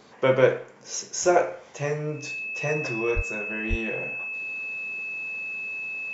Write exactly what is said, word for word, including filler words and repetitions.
but but S_A_R tend tend towards a very uh